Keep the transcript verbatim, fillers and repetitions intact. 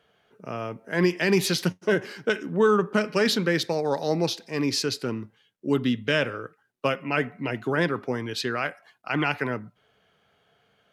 Uh, any any system, we're a place in baseball where almost any system would be better. But my my grander point is here, I, I'm not going to